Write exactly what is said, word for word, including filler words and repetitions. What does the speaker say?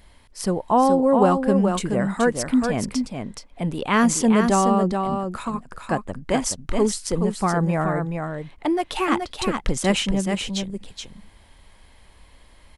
So all so were welcome, were welcome to their heart's, to their content, heart's content, and the ass and the, and the, ass dog, and the dog and the cock, and the cock got the best, got the best posts in the farmyard, in the farmyard and, the cat and the cat took possession, took possession of, the of the kitchen.